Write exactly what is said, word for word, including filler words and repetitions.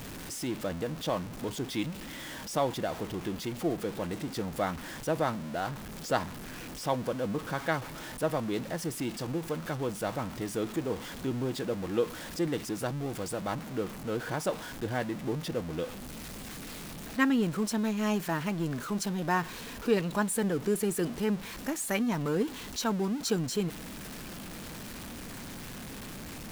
xì và nhẫn tròn bốn số chín. Sau chỉ đạo của Thủ tướng Chính phủ về quản lý thị trường vàng, giá vàng đã giảm song vẫn ở mức khá cao. Giá vàng miếng ét gi xê trong nước vẫn cao hơn giá vàng thế giới quy đổi từ mười triệu đồng một lượng, chênh lệch giữa giá mua và giá bán được nới khá rộng từ hai đến bốn triệu đồng một lượng. Năm hai nghìn không trăm hai mươi hai và hai nghìn không trăm hai mươi ba, huyện Quan Sơn đầu tư xây dựng thêm các dãy nhà mới cho bốn trường trên